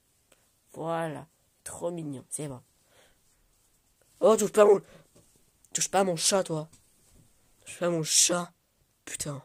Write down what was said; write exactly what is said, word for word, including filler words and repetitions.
Voilà. Trop mignon, c'est bon. Oh, touche pas mon... Touche pas à mon chat, toi. Touche pas à mon chat. Putain.